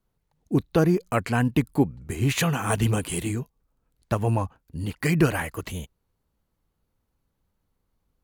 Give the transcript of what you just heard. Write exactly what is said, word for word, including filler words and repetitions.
उत्तरी अटलान्टिकको भीषण आँधीमा घेरियो तब म निकै डराएको थिएँ।